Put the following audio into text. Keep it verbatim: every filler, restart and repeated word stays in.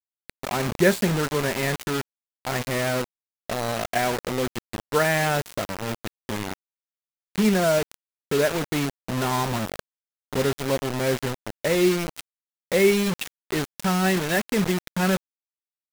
I'm guessing they're going to answer, I have uh, allergic to grass, I'm allergic to peanuts, so that would be nominal. What is the level of measure? Age. Age is time, and that can be kind of